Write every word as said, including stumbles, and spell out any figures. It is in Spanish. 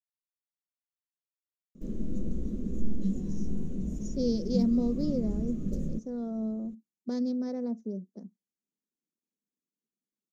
Sí, y es movida, ¿viste? Eso va a animar a la fiesta.